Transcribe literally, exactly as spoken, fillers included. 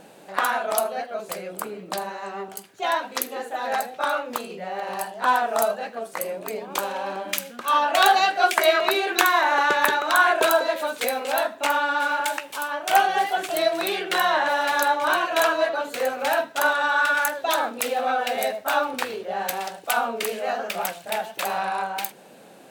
A roda com o seu irmão, já vi dançar a Palmira. A roda com o seu irmão, a roda com o seu irmão, a roda com o seu rapaz. A roda com o seu irmão, a roda com o seu rapaz. Palmira, é Palmira, Palmira de baixo para trás.